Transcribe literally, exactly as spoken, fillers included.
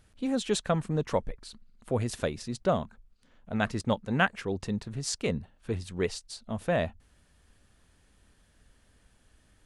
He has just come from the tropics, for his face is dark, and that is not the natural tint of his skin, for his wrists are fair.